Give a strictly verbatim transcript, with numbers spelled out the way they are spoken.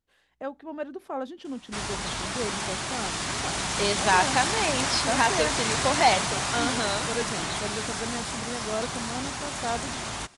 É o que meu marido fala, a gente não utilizou para aprender no passado? Tá, tá certo, Exatamente, tá certo. raciocínio correto. Aham. Por exemplo, foi aniversário da minha sobrinha agora, semana passada,